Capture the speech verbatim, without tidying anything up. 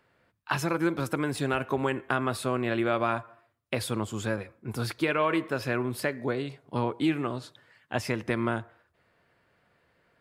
Hace ratito empezaste a mencionar cómo en Amazon y Alibaba eso no sucede. Entonces quiero ahorita hacer un segue o irnos hacia el tema